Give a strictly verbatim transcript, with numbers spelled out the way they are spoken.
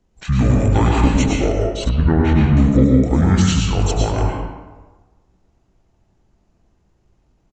企業の代表者がセミナー中に午後会議室に集まる。